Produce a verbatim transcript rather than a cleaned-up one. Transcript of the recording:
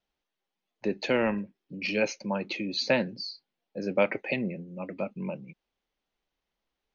The term "just my two cents" is about opinion, not about money.